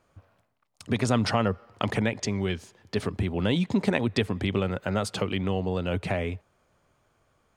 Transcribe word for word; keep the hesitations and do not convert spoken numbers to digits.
because I'm trying to, I'm connecting with different people. Now, you can connect with different people, and, and that's totally normal and okay.